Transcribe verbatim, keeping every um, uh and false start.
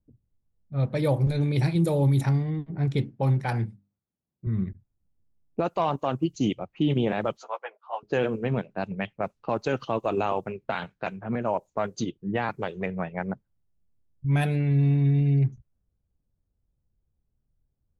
เออประโยคนึงมีทั้งอินโดมีทั้งอังกฤษปนกันอืมแล้วตอนตอนพี่จีบอะพี่มีอะไรแบบสมมติว่าเป็น culture มันไม่เหมือนกันไหมแบบ culture เขากับเรามันต่างกันถ้าไม่เราแบบตอนจีบมันยากหน่อยหนึ่งหน่อยงั้นนะมัน